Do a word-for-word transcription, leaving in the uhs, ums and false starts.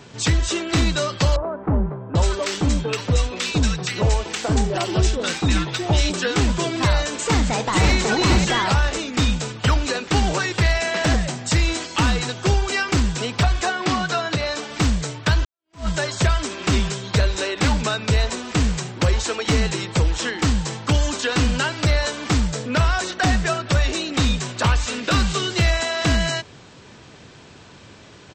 亲亲你的额头，搂搂你的臀，我三下五除二，一阵风烟。下载版无码上。爱你永远不会变，亲爱的姑娘，你看看我的脸，但我在想你，眼泪流满面。为什么夜里总是孤枕难眠？那是代表对你扎心的思念。